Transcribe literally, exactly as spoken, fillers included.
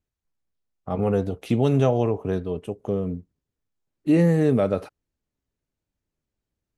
아무래도 기본적으로 그래도 조금 일마다